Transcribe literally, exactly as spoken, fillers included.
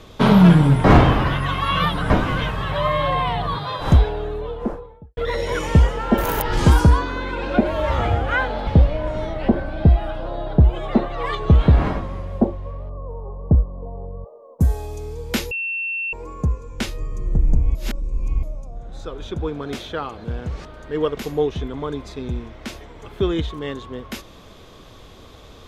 What's up? It's your boy Money Shaw, man. Mayweather Promotion, the Money Team, Affiliation Management.